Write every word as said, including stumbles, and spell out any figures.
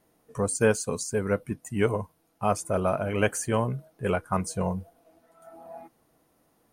El proceso se repitió hasta la elección de la canción.